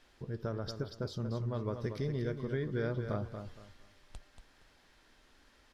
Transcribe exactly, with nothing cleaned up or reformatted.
eta lastertasun normal batekin irakurri behar da.